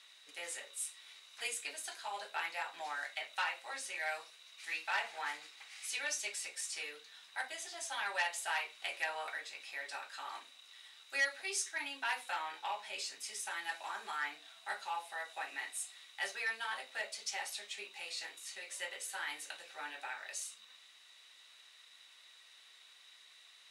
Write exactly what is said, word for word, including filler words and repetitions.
visits. Please give us a call to find out more at five four zero, three five one, zero six six two or visit us on our website at goa urgent care dot com. We are pre-screening by phone all patients who sign up online or call for appointments, as we are not equipped to test or treat patients who exhibit signs of the coronavirus.